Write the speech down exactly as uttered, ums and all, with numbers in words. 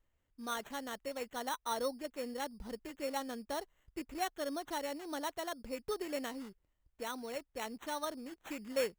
माझ्या नातेवाईकाला आरोग्य केंद्रात भरती केल्यानंतर तिथल्या कर्मचाऱ्यांनी मला त्याला भेटू दिले नाही, त्यामुळे त्यांच्यावर मी चिडले.